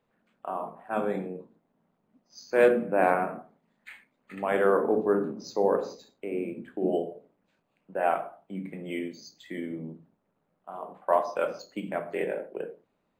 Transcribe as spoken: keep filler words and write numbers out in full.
uh, having said that, MITRE open sourced a tool that you can use to um, process P CAP data with